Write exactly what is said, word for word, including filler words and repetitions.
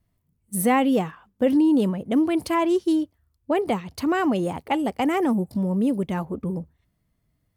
Zaria birni ne mai ɗimbin tarihi wanda ta mamaye aƙalla ƙananan hukumomi guda huɗu.